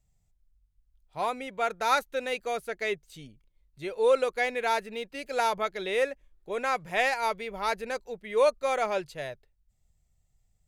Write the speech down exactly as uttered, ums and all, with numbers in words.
हम ई बर्दाश्त नहि कऽ सकैत छी जे ओ लोकनि राजनीतिक लाभक लेल कोना भय आ विभाजनक उपयोग कऽ रहल छथि।